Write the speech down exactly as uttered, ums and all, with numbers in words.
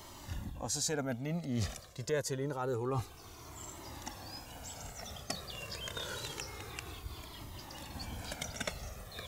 Og så sætter man den ind i de dertil indrettede huller.